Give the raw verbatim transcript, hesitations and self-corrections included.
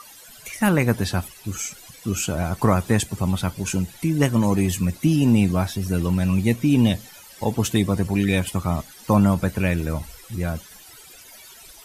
Τι θα λέγατε σε αυτούς τους ακροατές που θα μας ακούσουν? Τι δεν γνωρίζουμε, τι είναι οι βάσεις δεδομένων, γιατί είναι, όπως το είπατε πολύ εύστοχα, το νέο πετρέλαιο? Για